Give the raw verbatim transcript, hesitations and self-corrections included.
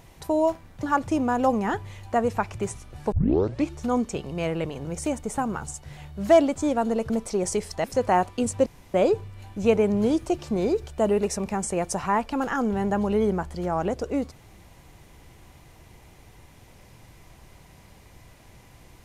två och en halv timme långa där vi faktiskt får bytt någonting mer eller mindre. Vi ses tillsammans. Väldigt givande lek med tre syften. Syftet är att inspirera dig, ge dig en ny teknik där du liksom kan se att så här kan man använda målerimaterialet och ut